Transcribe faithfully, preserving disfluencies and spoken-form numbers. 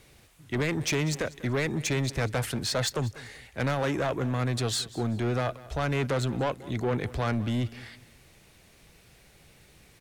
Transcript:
He went and changed it. He went and changed to a different system, and I like that when managers go and do that. Plan A doesn't work, you go on to plan B.